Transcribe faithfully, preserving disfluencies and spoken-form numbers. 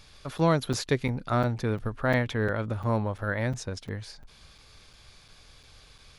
Florence was sticking on to the proprietor of the home of her ancestors.